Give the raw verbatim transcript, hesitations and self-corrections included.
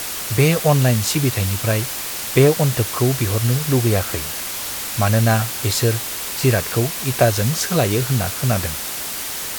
बे online सिबिथायनिफ्राय बे अनथोबखौ बिहरनो लुगैयाखै, मानोना बिसोर जिरादखौ इटाजों सोलायो होन्ना खोनादों।